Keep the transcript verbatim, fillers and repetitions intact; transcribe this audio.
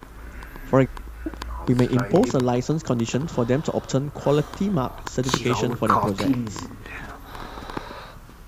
For example, we may impose a license condition for them to obtain quality mark certification for their projects.